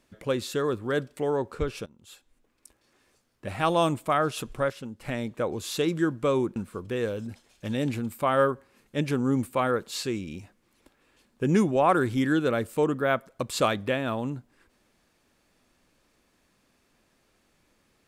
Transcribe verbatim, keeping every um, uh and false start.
Placed there with red floral cushions. The Halon fire suppression tank that will save your boat and forbid an engine fire, engine room fire at sea. The new water heater that I photographed upside down.